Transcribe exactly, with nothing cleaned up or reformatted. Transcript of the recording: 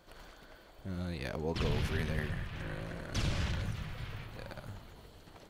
Uh, yeah, we'll go over there. Uh, yeah.